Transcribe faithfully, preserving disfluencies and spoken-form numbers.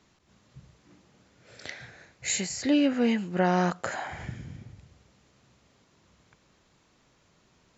счастливый брак